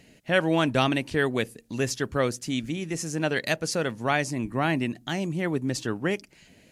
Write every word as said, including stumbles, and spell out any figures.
Hey everyone, Dominic here with Lister Pros T V. This is another episode of Rise and Grind, and I am here with Mister Rick